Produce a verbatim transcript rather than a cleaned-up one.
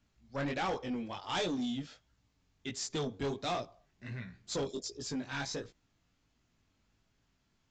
rent it out, and when I leave, it's still built up. Mm-hmm. So it's it's an asset